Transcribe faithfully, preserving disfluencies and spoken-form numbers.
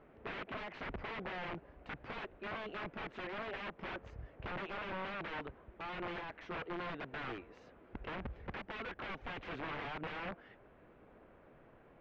that you can actually program to put any inputs or any outputs can be intermingled on the actual any of the bays. Okay? A couple other cool features we have now